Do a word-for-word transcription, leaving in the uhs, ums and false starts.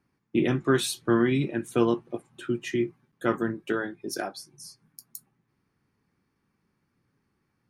The Empress Marie and Philip of Toucy governed during his absence.